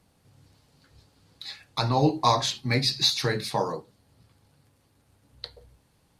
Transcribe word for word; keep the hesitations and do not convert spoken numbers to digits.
An old ox makes a straight furrow.